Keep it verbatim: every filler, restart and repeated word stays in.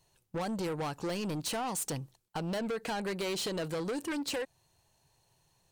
one Deerwalk Lane in Charleston, a member congregation of the Lutheran Church.